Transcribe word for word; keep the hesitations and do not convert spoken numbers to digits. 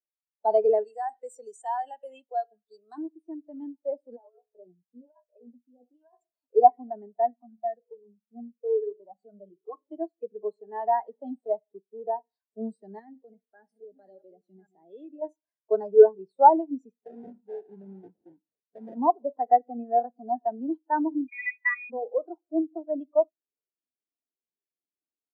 para que la Brigada Especializada de la P D I pueda cumplir más eficientemente sus labores preventivas e investigativas, era fundamental contar con un punto de operación de helicópteros que proporcionara esta infraestructura funcional con espacio para operaciones aéreas, con ayudas visuales y sistemas de iluminación. En el M O B, destacar que a nivel regional también estamos implementando otros puntos de helicópteros